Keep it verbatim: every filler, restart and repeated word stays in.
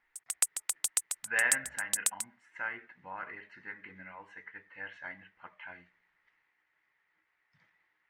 Während seiner Amtszeit war er zudem Generalsekretär seiner Partei.